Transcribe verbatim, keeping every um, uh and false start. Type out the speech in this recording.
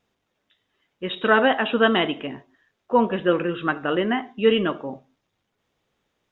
Es troba a Sud-amèrica: conques dels rius Magdalena i Orinoco.